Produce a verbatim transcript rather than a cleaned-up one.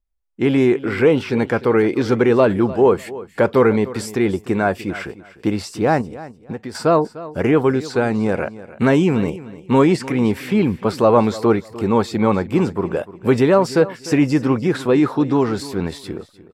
Или женщина, которая изобрела любовь, которыми пестрели киноафиши. Перестьяне написал «Революционера». Наивный, но искренний фильм, по словам историка кино Семена Гинзбурга, выделялся среди других своей художественностью.